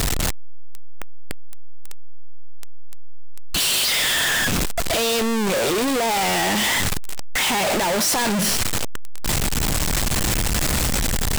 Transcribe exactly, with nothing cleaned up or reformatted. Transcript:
Em nghĩ là hạt đậu xanh.